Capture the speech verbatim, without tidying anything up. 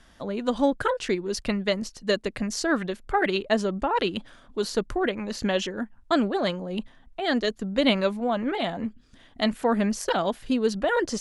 The whole country was convinced that the Conservative Party as a body was supporting this measure, unwillingly, and at the bidding of one man, and for himself he was bound to